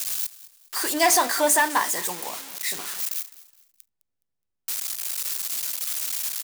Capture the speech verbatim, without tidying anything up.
科应该算科三吧，在中国是吗？